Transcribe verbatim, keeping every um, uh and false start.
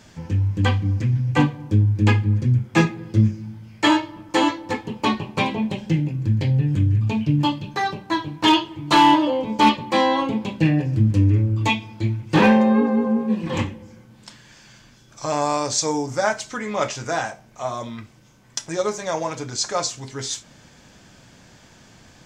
Uh, so that's pretty much that. Um, the other thing I wanted to discuss with respect